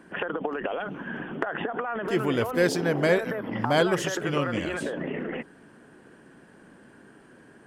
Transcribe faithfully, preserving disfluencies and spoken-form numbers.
Ξέρετε πολύ καλά. Εντάξει, απλά και οι βουλευτές είναι μέ... μέλος της κοινωνίας.